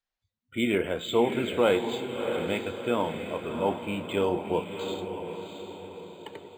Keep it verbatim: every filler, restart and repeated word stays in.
Peter has sold his rights to make a film of the Moki Joe books.